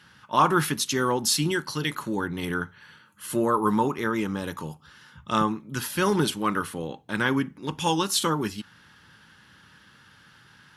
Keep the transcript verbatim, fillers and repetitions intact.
Audra Fitzgerald, Senior Clinic Coordinator for Remote Area Medical. Um, the film is wonderful, and I would, Paul, let's start with you.